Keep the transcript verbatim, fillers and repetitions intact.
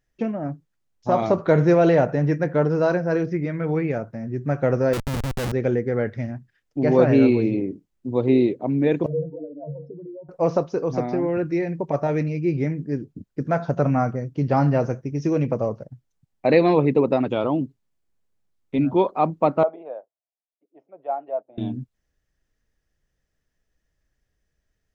क्यों ना। सब हाँ। सब कर्जे वाले आते हैं, जितने कर्जदार हैं सारे उसी गेम में वही आते हैं, जितना कर्जा कर्जे का लेके बैठे हैं। कैसा वही। आएगा कोई। वही अब मेरे को। सबसे बड़ी बात और सबसे और सबसे हाँ। बड़ी बात ये है, इनको पता भी नहीं है कि गेम कितना खतरनाक है, कि जान जा सकती है, किसी को नहीं पता होता है। अरे मैं वही तो बताना चाह रहा हूँ। हाँ। इनको अब पता भी है कि इसमें जान जाते हैं। हम्म।